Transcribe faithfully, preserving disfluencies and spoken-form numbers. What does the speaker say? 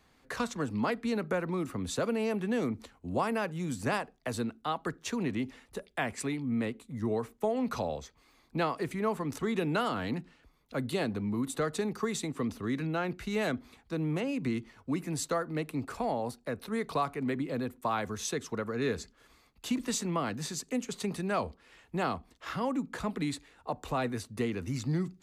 Customers might be in a better mood from seven a m to noon. Why not use that as an opportunity to actually make your phone calls? Now, if you know from three to nine, again, the mood starts increasing from three to nine p m, then maybe we can start making calls at three o'clock and maybe end at five or six, whatever it is. Keep this in mind. This is interesting to know. Now, how do companies apply this data, these new